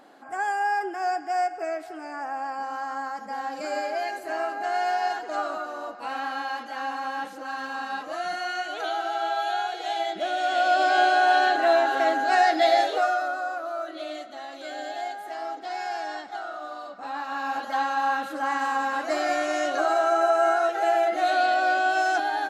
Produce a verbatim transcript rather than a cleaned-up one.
दानद कृष्ण एक शब्द तो पादा श्लाघ श्लाघ